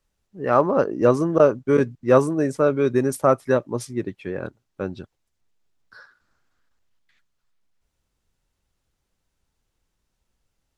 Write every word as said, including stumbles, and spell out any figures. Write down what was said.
Ya ama yazın da böyle yazın da insana böyle deniz tatili yapması gerekiyor yani bence.